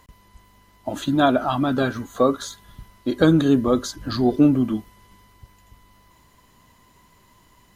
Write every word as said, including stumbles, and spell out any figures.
En finale, Armada joue Fox et Hungrybox joue Rondoudou.